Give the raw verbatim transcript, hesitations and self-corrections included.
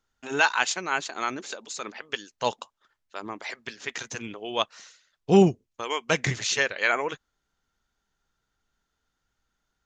لا، عشان عشان انا نفسي، بص انا بحب الطاقه، فاهم؟ بحب الفكره ان هو اوه، فاهم؟ بجري في الشارع، يعني انا اقول لك